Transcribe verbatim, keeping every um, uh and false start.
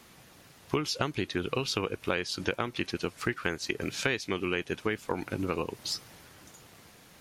Pulse amplitude also applies to the amplitude of frequency and phase-modulated waveform envelopes.